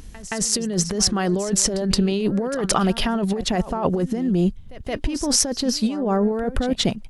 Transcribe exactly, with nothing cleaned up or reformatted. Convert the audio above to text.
As soon as this my Lord said unto me, words on account of which I thought within me, that people such as you are were approaching.